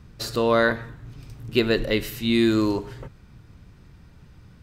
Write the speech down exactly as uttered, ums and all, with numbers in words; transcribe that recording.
store, give it a few